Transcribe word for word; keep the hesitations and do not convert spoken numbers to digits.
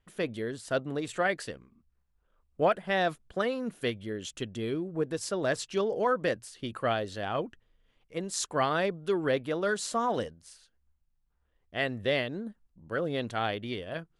figures suddenly strikes him. "What have plane figures to do with the celestial orbits?" he cries out. "Inscribe the regular solids." And then, brilliant idea,